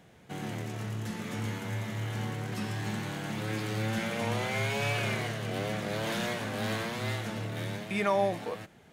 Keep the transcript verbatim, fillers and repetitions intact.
You know,